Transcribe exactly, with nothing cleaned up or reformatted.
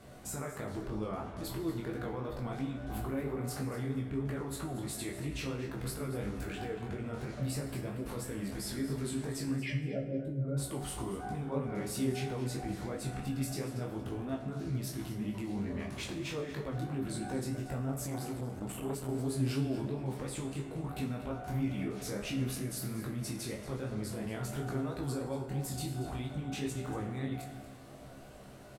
сорок БПЛА. Беспилотник атаковал автомобиль в Грайворонском районе Белгородской области. Три человека пострадали, утверждает губернатор. Десятки домов остались без света в результате ночной атаки на Ростовскую. Минобороны России отчиталась о перехвате пятидесяти одного дрона над несколькими регионами. Четыре человека погибли в результате детонации взрывного устройства возле жилого дома в поселке Куркино под Тверью, сообщили в Следственном комитете. По данным издания «Астра», гранату взорвал тридцатидвухлетний участник войны Алексей.